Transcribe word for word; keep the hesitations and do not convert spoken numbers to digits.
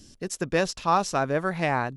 It's the best toss I've ever had.